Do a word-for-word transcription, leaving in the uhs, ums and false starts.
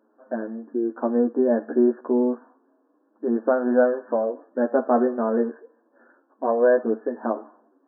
and the community and preschools is one reason for better public knowledge on where to seek help.